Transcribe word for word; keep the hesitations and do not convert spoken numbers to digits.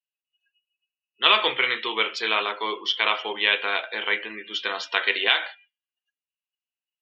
Nola konprenitu bertzela halako euskarafobia eta erraiten dituzten astakeriak?